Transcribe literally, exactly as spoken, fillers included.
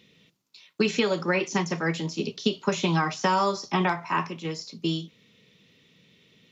We feel a great sense of urgency to keep pushing ourselves and our packages to be